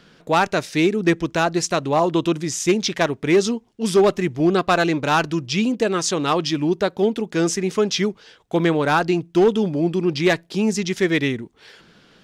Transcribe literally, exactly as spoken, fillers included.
Quarta-feira, o deputado estadual doutor Vicente Caro Preso usou a tribuna para lembrar do Dia Internacional de Luta contra o Câncer Infantil, comemorado em todo o mundo no dia quinze de fevereiro.